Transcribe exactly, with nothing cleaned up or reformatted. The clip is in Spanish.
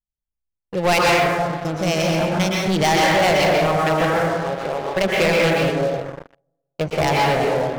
Y bueno, entonces una entidad que prefiero que sea